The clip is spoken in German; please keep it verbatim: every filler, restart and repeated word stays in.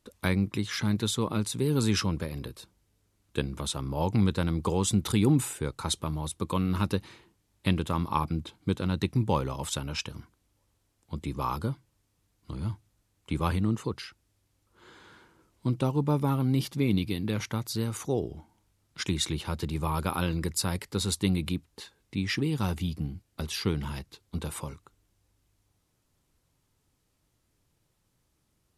Eigentlich scheint es so, als wäre sie schon beendet. Denn was am Morgen mit einem großen Triumph für Kaspar Maus begonnen hatte, endete am Abend mit einer dicken Beule auf seiner Stirn. Und die Waage? Naja, die war hin und futsch. Und darüber waren nicht wenige in der Stadt sehr froh. Schließlich hatte die Waage allen gezeigt, dass es Dinge gibt, die schwerer wiegen als Schönheit und Erfolg.